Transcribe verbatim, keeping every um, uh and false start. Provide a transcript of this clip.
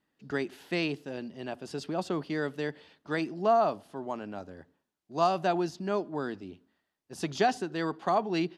great faith in, in Ephesus, we also hear of their great love for one another, love that was noteworthy. It suggests that they were probably